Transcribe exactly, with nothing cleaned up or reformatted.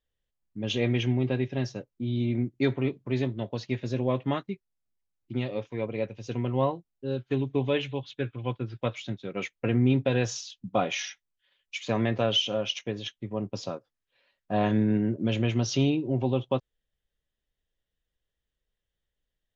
Mas é mesmo muita a diferença. E eu, por, por exemplo, não conseguia fazer o automático, tinha, fui obrigado a fazer o manual. Eh, pelo que eu vejo, vou receber por volta de quatrocentos euros. Para mim parece baixo, especialmente às, às despesas que tive o ano passado. Ahm, mas mesmo assim, um valor de